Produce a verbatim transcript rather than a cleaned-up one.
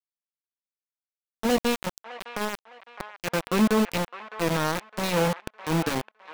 Gründung in Romagna